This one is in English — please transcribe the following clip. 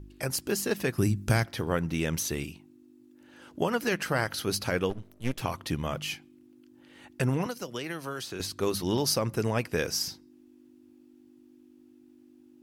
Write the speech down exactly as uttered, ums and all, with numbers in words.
and specifically back to Run D M C. One of their tracks was titled You Talk Too Much, and one of the later verses goes a little something like this.